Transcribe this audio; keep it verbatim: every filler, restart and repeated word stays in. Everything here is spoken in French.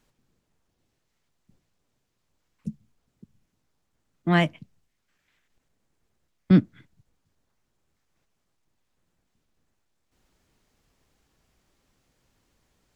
Ouais. Mm.